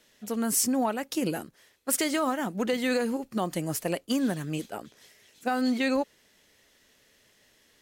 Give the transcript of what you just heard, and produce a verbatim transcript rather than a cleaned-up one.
Som den snåla killen. Vad ska jag göra? Borde jag ljuga ihop någonting och ställa in den här middagen? Ska han ljuga ihop?